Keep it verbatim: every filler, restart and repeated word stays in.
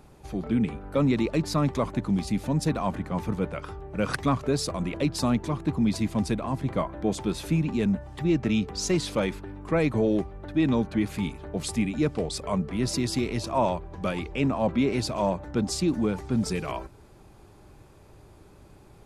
voldoen nie, kan jy die Uitsaai-Klagtekommissie van Suid-Afrika verwittig. Rig klagtes aan die Uitsaai-Klagtekommissie van Suid-Afrika, posbus vier een twee drie ses vyf Craig Hall twee nul twee vier of stuur die e-pos aan b c c s a by n a b s a punt co punt z a.